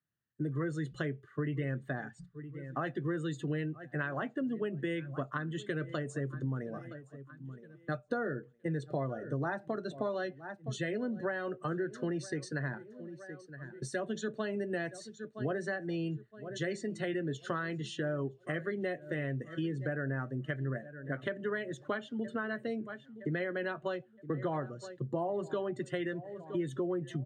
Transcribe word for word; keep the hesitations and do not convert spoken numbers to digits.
And the Grizzlies play pretty damn fast. Pretty damn. I like the Grizzlies to win, and I like them to win big, but I'm just going to play it safe with the money line. Now, third in this parlay, the last part of this parlay, Jaylen Brown under twenty-six and a half. The Celtics are playing the Nets. What does that mean? Jason Tatum is trying to show every Net fan that he is better now than Kevin Durant. Now, Kevin Durant is questionable tonight, I think. He may or may not play. Regardless, the ball is going to Tatum. He is going to